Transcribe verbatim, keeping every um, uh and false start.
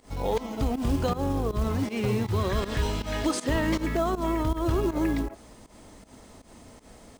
oldum galiba bu sevdanın